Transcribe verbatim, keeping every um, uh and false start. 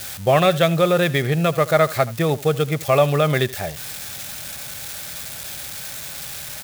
ବଣ ଜଙ୍ଗଲରେ ବିଭିନ୍ନ ପ୍ରକାର ଖାଦ୍ୟ ଉପଯୋଗୀ ଫଳମୂଳ ମିଳିଥାଏ ।